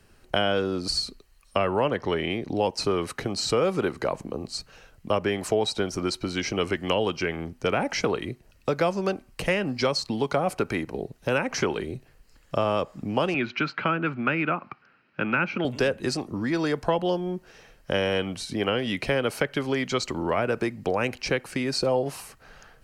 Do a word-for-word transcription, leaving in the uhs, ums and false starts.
as, ironically, lots of conservative governments are being forced into this position of acknowledging that actually a government can just look after people, and actually uh, money is just kind of made up, and national debt isn't really a problem, and, you know, you can effectively just write a big blank check for yourself.